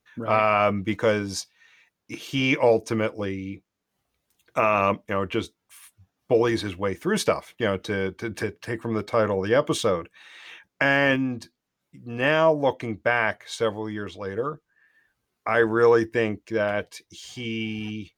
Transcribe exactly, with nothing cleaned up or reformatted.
right. um, because he ultimately, um, you know, just bullies his way through stuff, you know, to, to, to take from the title of the episode. And now looking back several years later, I really think that he